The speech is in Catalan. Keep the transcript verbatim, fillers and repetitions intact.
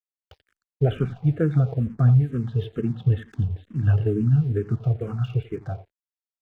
La sospita és la companya dels esperits mesquins i la ruïna de tota bona societat.